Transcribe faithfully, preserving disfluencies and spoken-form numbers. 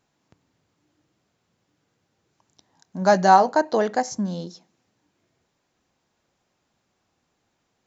гадалка только с ней